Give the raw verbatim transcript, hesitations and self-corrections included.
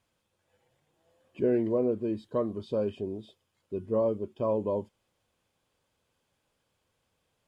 During one of these conversations, the drover told of